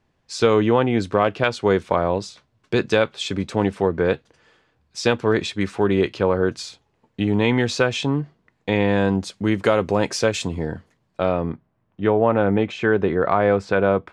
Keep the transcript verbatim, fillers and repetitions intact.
So you want to use broadcast wave files. Bit depth should be twenty-four bit. Sample rate should be forty-eight kilohertz. You name your session, and we've got a blank session here. Um, you'll want to make sure that your I O setup